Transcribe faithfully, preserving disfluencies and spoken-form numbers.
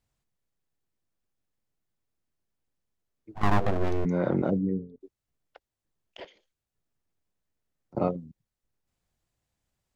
عربي من من قبل. آه.